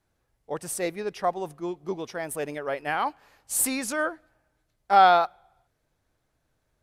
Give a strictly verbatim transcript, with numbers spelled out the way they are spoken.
Or to save you the trouble of Google translating it right now, Caesar uh,